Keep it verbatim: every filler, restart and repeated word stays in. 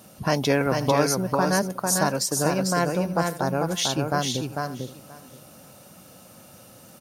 پنجره را باز می‌کند، سر و صدای مردم و فرار و شیون بدهد.